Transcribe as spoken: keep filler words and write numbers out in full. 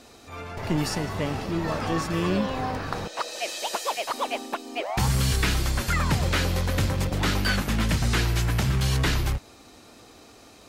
Can you say thank you, Walt Disney?